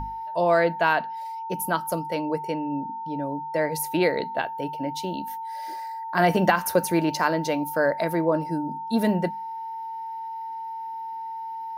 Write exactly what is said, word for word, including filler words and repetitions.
or that it's not something within, you know, their sphere that they can achieve. And I think that's what's really challenging for everyone who, even the